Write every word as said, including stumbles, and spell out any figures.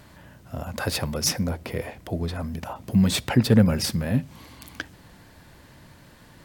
다시 한번 생각해 보고자 합니다. 본문 십팔 절의 말씀에